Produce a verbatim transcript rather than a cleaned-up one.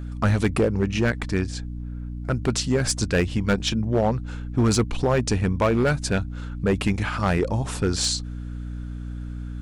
I have again rejected. And but yesterday he mentioned one who has applied to him by letter, making high offers.